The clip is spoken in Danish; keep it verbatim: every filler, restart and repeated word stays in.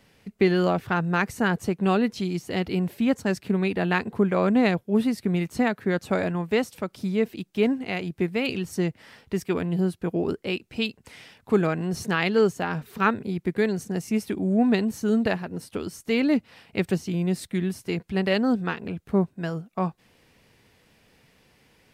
Billeder fra Maxar Technologies, at en fireogtres kilometer lang kolonne af russiske militærkøretøjer nordvest for Kiev igen er i bevægelse, det skriver nyhedsbureauet A P. Kolonnen sneglede sig frem i begyndelsen af sidste uge, men siden da har den stået stille. Efter sigende skyldes det blandt andet mangel på mad og